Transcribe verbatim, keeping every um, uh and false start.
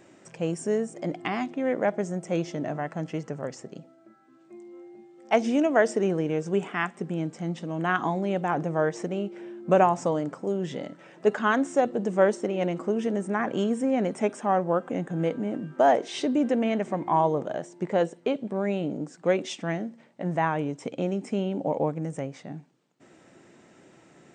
cases an accurate representation of our country's diversity. As university leaders, we have to be intentional not only about diversity, but also inclusion. The concept of diversity and inclusion is not easy, and it takes hard work and commitment, but should be demanded from all of us because it brings great strength and value to any team or organization.